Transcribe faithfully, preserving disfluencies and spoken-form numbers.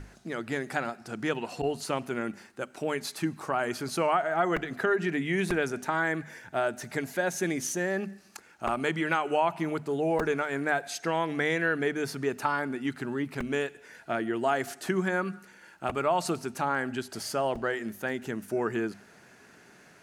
you know, again, kind of to be able to hold something that points to Christ. And so I, I would encourage you to use it as a time uh, to confess any sin. Uh, maybe you're not walking with the Lord in, in that strong manner. Maybe this would be a time that you can recommit uh, your life to him. Uh, but also it's a time just to celebrate and thank him for his